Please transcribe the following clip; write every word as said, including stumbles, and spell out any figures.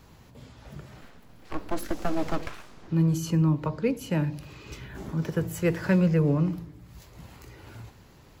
После того, как нанесено покрытие, вот этот цвет хамелеон,